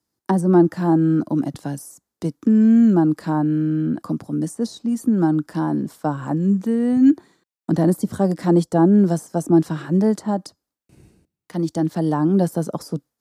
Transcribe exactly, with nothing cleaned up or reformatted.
Also man kann um etwas bitten, man kann Kompromisse schließen, man kann verhandeln. Und dann ist die Frage, kann ich dann, was, was man verhandelt hat, kann ich dann verlangen, dass das auch so